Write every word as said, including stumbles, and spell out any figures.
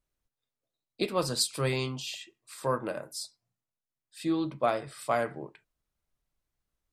It was a strange furnace, fueled by firewood.